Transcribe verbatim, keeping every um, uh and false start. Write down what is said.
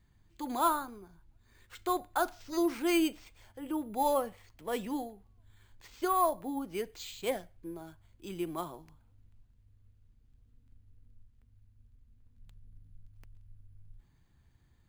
тумана, чтоб отслужить любовь твою, все будет тщетно или мало.